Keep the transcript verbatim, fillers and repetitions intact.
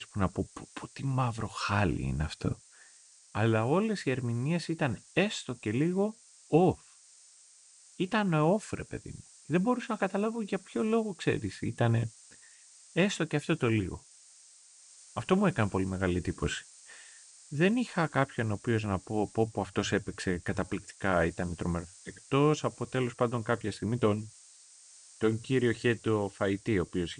που να πω πω, πω τι μαύρο χάλι είναι αυτό. Αλλά όλες οι ερμηνείες ήταν έστω και λίγο off. Ήταν off ρε παιδί μου. Δεν μπορούσα να καταλάβω για ποιο λόγο, ξέρεις. Ήταν έστω και αυτό το λίγο. Αυτό μου έκανε πολύ μεγάλη εντύπωση. Δεν είχα κάποιον ο οποίος να πω πω, πω αυτός έπαιξε καταπληκτικά, ήταν τρομερό. Εκτός από τέλος πάντων κάποια στιγμή τον, τον κύριο Χέτο Φαϊτή, ο οποίος